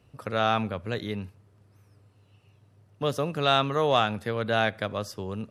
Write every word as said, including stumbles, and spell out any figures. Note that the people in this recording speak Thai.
ครามกับพระอินทร์เมื่อสงครามระหว่างเทวดากับอสูร